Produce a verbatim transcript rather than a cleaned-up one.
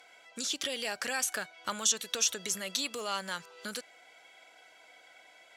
Не хитрая ли окраска, а может и то, что без ноги была она, но до